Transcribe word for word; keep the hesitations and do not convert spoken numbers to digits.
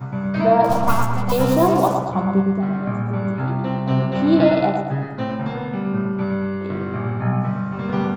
The translation was completed yesterday. P A S